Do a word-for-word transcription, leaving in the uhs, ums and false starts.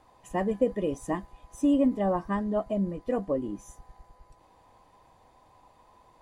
Las aves de presa siguen trabajando en Metrópolis.